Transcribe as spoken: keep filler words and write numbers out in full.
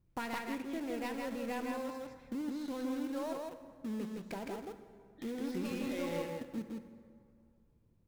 para ir generando, digamos, un sonido mexicano, un sí, sonido... Eh...